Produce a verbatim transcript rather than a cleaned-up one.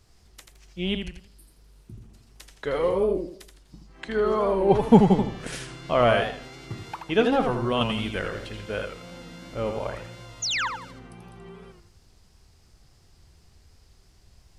Eep. Go. Go. Alright. He doesn't have a run either, which is a bit... Oh boy.